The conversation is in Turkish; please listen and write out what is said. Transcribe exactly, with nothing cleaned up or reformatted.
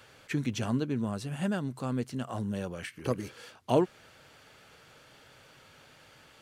Çünkü canlı bir malzeme hemen mukavemetini almaya başlıyor. Tabii. Avrupa